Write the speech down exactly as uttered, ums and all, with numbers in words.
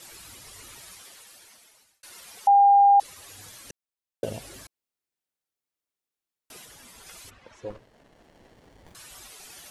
そう